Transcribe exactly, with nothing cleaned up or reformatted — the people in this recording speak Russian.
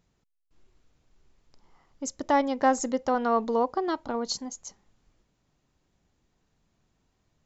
испытание газобетонного блока на прочность